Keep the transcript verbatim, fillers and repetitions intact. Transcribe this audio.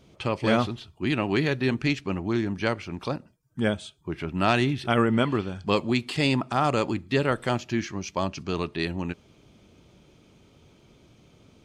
tough yeah. lessons. We, you know, we had the impeachment of William Jefferson Clinton. Yes. Which was not easy. I remember that. But we came out of, we did our constitutional responsibility, and when it